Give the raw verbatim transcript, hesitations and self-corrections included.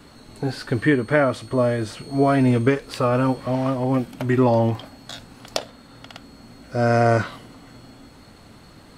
This computer power supply is whining a bit, so I don't I won't be long. Uh,